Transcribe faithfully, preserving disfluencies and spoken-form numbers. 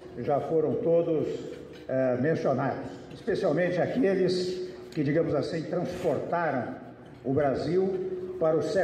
já foram todos é, mencionados, especialmente aqueles que, digamos assim, transportaram o Brasil para o século